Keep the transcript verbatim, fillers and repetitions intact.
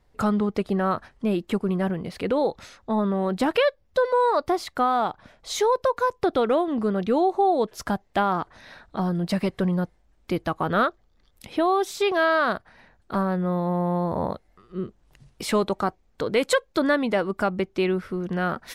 感動的なね一曲になるんですけど、あのジャケットも確かショートカットとロングの両方を使ったあのジャケットになってたかな。表紙があのー、ショートカットでちょっと涙浮かべてる風な